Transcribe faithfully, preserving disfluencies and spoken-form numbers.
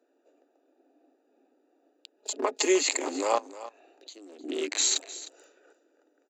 смотреть канал киномикс